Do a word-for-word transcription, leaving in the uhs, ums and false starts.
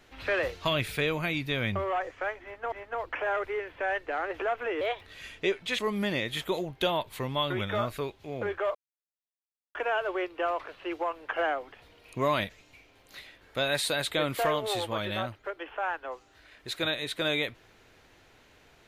Philip. Hi, Phil. How you doing? All right, thanks. It's not, it's not cloudy and Sandown. It's lovely, yeah? It, just for a minute, it just got all dark for a moment, got, and I thought, oh. We got... Looking out the window, I can see one cloud. Right. But that's, that's going it's France's so way now. Put my fan on. It's gonna, it's gonna get